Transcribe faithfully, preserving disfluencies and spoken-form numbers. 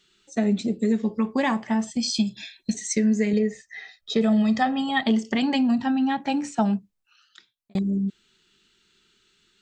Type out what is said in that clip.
Depois eu vou procurar pra assistir. Esses filmes, eles tiram muito a minha, eles prendem muito a minha atenção.